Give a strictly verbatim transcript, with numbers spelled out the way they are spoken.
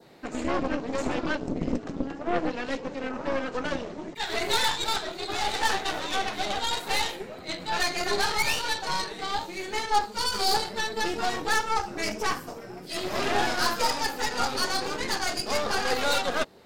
Señor, señor Caimán, ¿cuál es la ley que tienen ustedes con nadie? Para que nos damos cuenta, firmemos todos y pongamos rechazo. Así hay que hacerlo a la primera de que